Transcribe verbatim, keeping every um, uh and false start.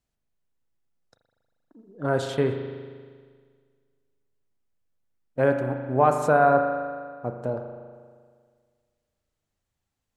Ha, şey, evet, WhatsApp hatta.